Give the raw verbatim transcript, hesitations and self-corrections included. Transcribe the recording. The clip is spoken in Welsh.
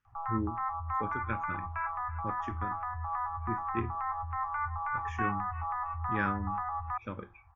rhwng ffotograffau, Portiwgal, rhithdyb, acsiwn, iawn, lloer.